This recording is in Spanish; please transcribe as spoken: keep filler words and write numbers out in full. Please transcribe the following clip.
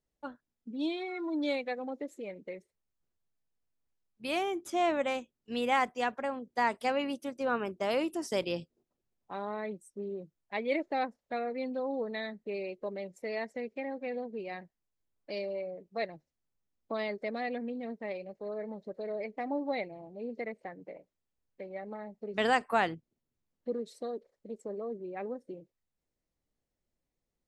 Ah, bien, muñeca, ¿cómo te sientes? Bien, chévere. Mira, te iba a preguntar, ¿qué habéis visto últimamente? ¿Habéis visto series? Ay, sí. Ayer estaba, estaba viendo una que comencé hace creo que dos días. Eh, bueno, con el tema de los niños ahí, no puedo ver mucho, pero está muy bueno, muy interesante. Se llama Cris- ¿Verdad? ¿Cuál? Cruzo- Crisology, algo así.